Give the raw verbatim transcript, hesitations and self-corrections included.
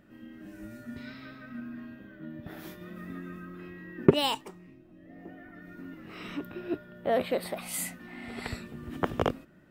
Bleh. Görüşürüz.